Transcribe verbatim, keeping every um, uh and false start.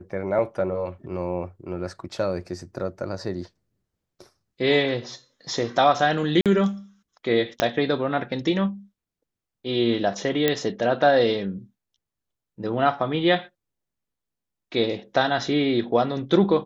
Eternauta, no, no, no la he escuchado. ¿De qué se trata la serie? Es, se está basada en un libro que está escrito por un argentino y la serie se trata de, de una familia que están así jugando un truco